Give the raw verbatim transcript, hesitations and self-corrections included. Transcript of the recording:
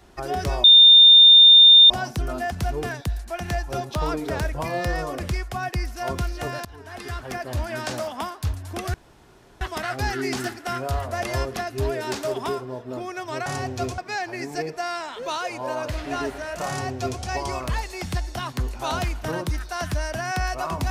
उनकी बड़ी से मन दरिया पे खोया लोहा खून मरा बह नहीं सकता दरिया पे खोया लोहा खून मरा तुम बह नहीं सकता भाई तेरा गुंडा सर तुम कहीं उड़ नहीं सकता भाई तेरा जितना सर